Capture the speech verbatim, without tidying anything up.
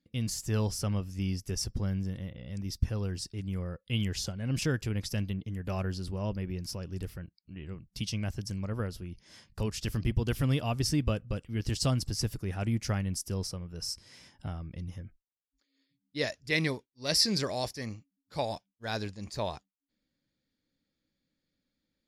instill some of these disciplines and, and these pillars in your in your son, and I'm sure to an extent in, in your daughters as well, maybe in slightly different, you know, teaching methods and whatever, as we coach different people differently, obviously, but but with your son specifically, how do you try and instill some of this um, in him? Yeah, Daniel, lessons are often caught rather than taught.